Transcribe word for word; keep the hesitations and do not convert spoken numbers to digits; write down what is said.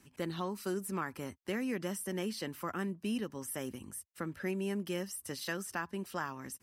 than Whole Foods Market. They're your destination for unbeatable savings, from premium gifts to show-stopping flowers.